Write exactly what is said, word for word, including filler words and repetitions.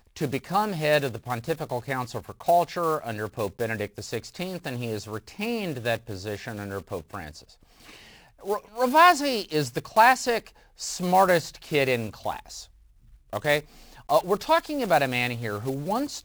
to become head of the Pontifical Council for Culture under Pope Benedict the sixteenth, and he has retained that position under Pope Francis. R- Ravasi is the classic smartest kid in class, okay? Uh, we're talking about a man here who wants